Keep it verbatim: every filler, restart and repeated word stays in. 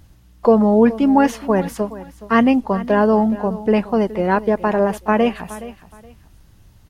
Como último esfuerzo, han encontrado un complejo de terapia para las parejas.